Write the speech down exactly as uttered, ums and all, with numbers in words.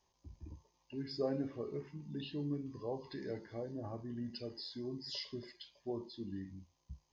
Durch seine Veröffentlichungen brauchte er keine Habilitationsschrift vorzulegen.